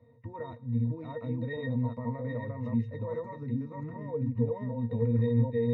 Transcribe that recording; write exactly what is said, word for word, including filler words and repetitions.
di cui andremo a parlare oggi è qualcosa di molto molto presente